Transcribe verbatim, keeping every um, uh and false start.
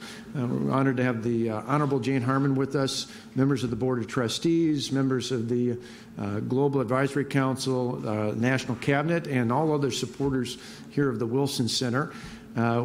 Uh, we're honored to have the uh, Honorable Jane Harmon with us, members of the Board of Trustees, members of the uh, Global Advisory Council, uh, National Cabinet, and all other supporters here of the Wilson Center. Uh,